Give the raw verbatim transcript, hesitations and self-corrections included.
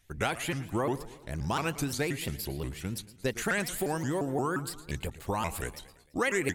production, growth, and monetization solutions that transform your words into profit. Ready to